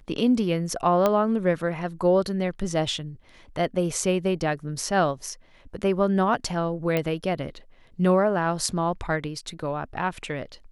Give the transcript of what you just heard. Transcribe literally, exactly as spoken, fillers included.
The Indians all along the river have gold in their possession that they say they dug themselves, but they will not tell where they get it, nor allow small parties to go up after it.